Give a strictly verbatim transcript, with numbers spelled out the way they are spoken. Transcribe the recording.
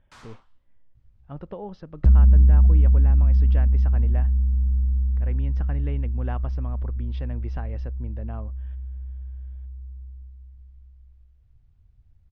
Ang totoo, sa pagkakatanda ko ay ako lamang estudyante sa kanila. Karamihan sa kanila ay nagmula pa sa mga probinsya ng Visayas at Mindanao.